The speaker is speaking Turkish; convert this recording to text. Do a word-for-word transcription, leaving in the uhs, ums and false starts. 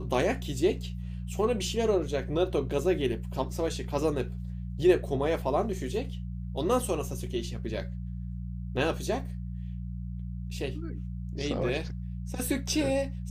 dayak yiyecek. Sonra bir şeyler olacak. Naruto gaza gelip kamp savaşı kazanıp yine komaya falan düşecek. Ondan sonra Sasuke iş yapacak. Ne yapacak? Şey neydi? Savaş. Sasuke